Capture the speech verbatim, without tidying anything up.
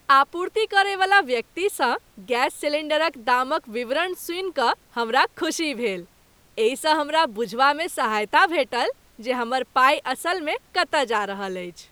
आपूर्ति करयवला व्यक्तिसँ गैस सिलेंडरक दामक विवरण सुनि कऽ हमरा खुशी भेल। एहिसँ हमरा बुझबामे सहायता भेटल जे हमर पाइ असलमे कतय जा रहल अछि।